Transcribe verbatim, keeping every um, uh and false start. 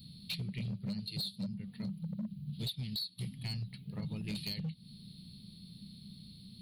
shooting branches from the truck, which means it can't properly get